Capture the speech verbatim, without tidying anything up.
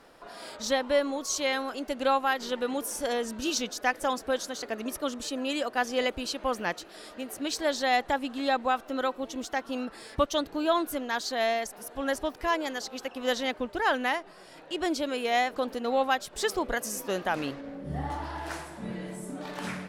żeby móc się integrować, żeby móc zbliżyć tak, całą społeczność akademicką, żebyśmy mieli okazję lepiej się poznać. Więc myślę, że ta Wigilia była w tym roku czymś takim początkującym nasze wspólne spotkania, nasze jakieś takie wydarzenia kulturalne i będziemy je kontynuować przy współpracy ze studentami.